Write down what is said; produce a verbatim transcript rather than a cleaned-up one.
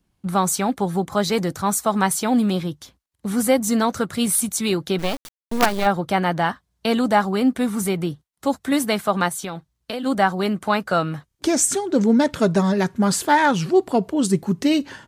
Subventions pour vos projets de transformation numérique. Vous êtes une entreprise située au Québec ou ailleurs au Canada? Hello Darwin peut vous aider. Pour plus d'informations, hello darwin point com. Question de vous mettre dans l'atmosphère, je vous propose d'écouter